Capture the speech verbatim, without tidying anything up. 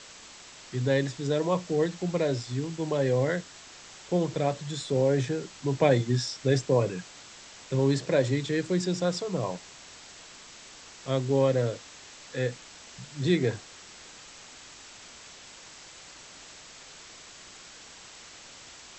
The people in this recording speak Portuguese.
E daí eles fizeram um acordo com o Brasil do maior contrato de soja no país da história. Então isso pra gente aí foi sensacional. Agora, é, diga.